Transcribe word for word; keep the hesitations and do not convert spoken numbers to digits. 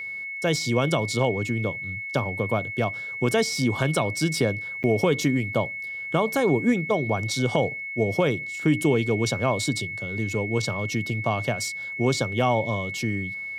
在洗完澡之后我会去运动，嗯，这样好怪怪的，不要。我在洗完澡之前我会去运动，然后在我运动完之后，我会去做一个我想要的事情，可能例如说我想要去听 podcast， 我想要呃去